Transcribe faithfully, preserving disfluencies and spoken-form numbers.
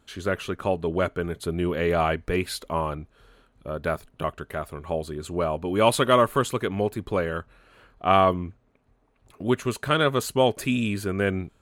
She's actually called The Weapon. It's a new A I based on uh, Doctor Catherine Halsey as well. But we also got our first look at multiplayer, um, which was kind of a small tease, and then